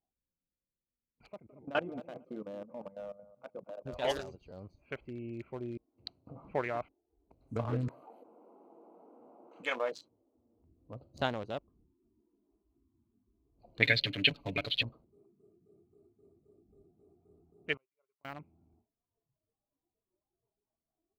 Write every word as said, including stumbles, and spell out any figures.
Not even time two, man. Oh my god. I feel bad. He's got all the drones. fifty, forty, forty off. Behind. Get him, Bryce. What? Sino is up. Okay, guys, jump, jump, jump. All Black Ops jump. Hey, on him.